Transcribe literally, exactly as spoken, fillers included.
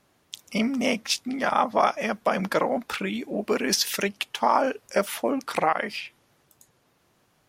Im nächsten Jahr war er beim Grand Prix Oberes Fricktal erfolgreich.